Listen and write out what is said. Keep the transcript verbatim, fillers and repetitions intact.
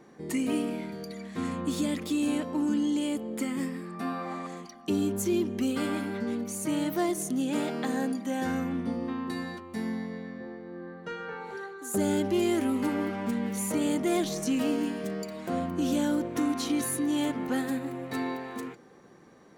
Ты яркие у лета, и тебе все во сне отдам. Заберу все дожди, я у тучи с неба.